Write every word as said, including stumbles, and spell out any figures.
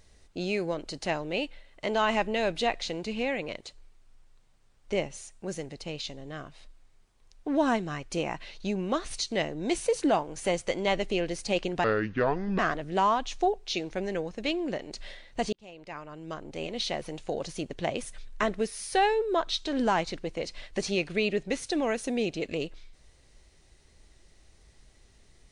You want to tell me, and I have no objection to hearing it." This was invitation enough. "Why, my dear, you must know Missus Long says that Netherfield is taken by a young man of large fortune from the north of England, that he came down on Monday in a chaise and four to see the place, and was so much delighted with it that he agreed with Mister Morris immediately.